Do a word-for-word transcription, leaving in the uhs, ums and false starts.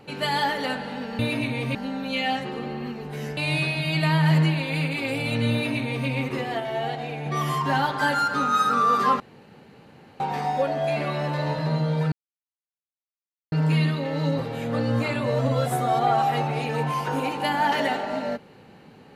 إذا لم يكن إلى دينه داني لقد كنت أنكره أنكره أنكره صاحبي إذا لم